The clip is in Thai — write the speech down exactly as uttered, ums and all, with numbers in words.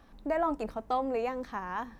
ได้ลองกินข้าวต้มหรือยังคะ